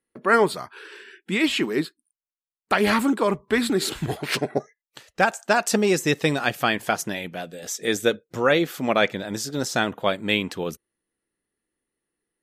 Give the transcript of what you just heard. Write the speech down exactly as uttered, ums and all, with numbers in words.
browser. The issue is they haven't got a business model. That's, that to me is the thing that I find fascinating about this, is that Brave, from what I can, and this is going to sound quite mean towards